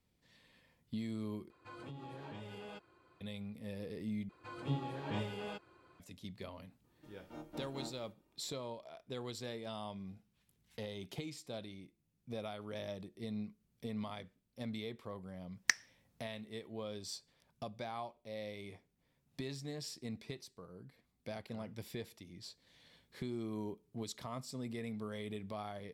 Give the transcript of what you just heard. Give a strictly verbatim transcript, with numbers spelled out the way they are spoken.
You, uh, you have to keep going. Yeah. There was a so uh, there was a um, a case study that I read in in my M B A program, and it was about a business in Pittsburgh back in like the fifties who was constantly getting berated by